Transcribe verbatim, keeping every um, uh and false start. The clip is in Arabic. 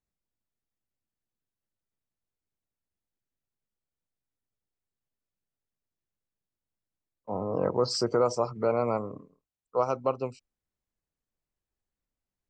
يعني بص كده يا صاحبي، يعني انا واحد برضو مش